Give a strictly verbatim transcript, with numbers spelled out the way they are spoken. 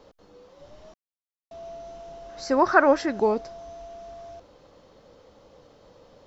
всего хороший год